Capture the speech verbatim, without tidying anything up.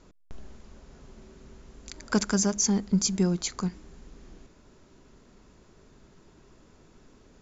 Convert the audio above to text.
как отказаться антибиотика